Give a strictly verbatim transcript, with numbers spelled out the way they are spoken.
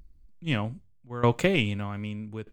you know, we're okay. You know, I mean, with